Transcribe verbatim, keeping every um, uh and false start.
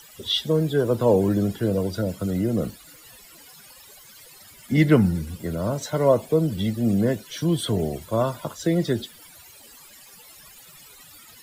실혼주의가 더 어울리는 표현이라고 생각하는 이유는 이름이나 살아왔던 미국 내 주소가 학생이 제출